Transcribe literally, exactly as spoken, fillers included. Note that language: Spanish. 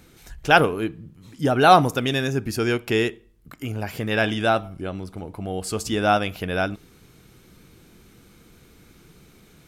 Claro, y hablábamos también en ese episodio que en la generalidad, digamos, como, como sociedad en general,